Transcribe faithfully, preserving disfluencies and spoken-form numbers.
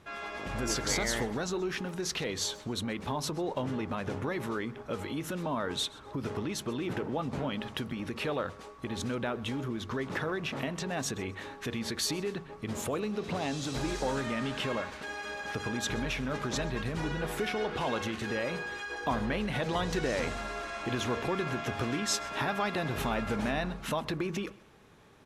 The successful resolution of this case was made possible only by the bravery of Ethan Mars, who the police believed at one point to be the killer. It is no doubt due to his great courage and tenacity that he succeeded in foiling the plans of the Origami Killer. The police commissioner presented him with an official apology today. Our main headline today: it is reported that the police have identified the man thought to be the